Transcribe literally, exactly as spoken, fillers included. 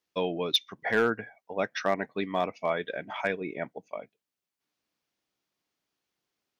was prepared, electronically modified, and highly amplified.